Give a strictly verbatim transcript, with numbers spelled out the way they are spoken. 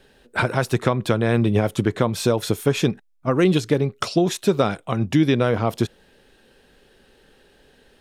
has to come to an end and you have to become self-sufficient. Are Rangers getting close to that, and do they now have to